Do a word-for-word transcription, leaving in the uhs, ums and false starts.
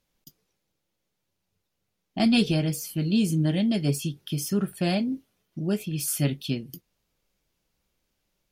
Anagar asfel i izemren ad as-yekkes urfan, wat yesserked.